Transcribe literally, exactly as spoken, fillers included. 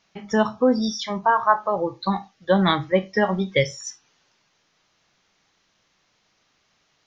Le vecteur position par rapport au temps donne un vecteur vitesse.